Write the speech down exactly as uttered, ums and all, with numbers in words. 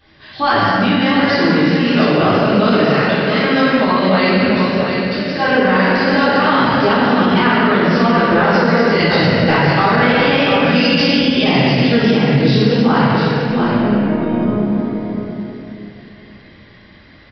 Plus, new member stories feel welcoming photos after clicking the qualifying purchase. Just go to Rakuten dot com, download the app, or install the browser extension. That's R A K U T E N. Terms and conditions apply.